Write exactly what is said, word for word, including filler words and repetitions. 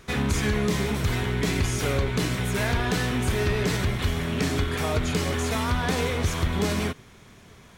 To be so pedantic, you cut your ties when you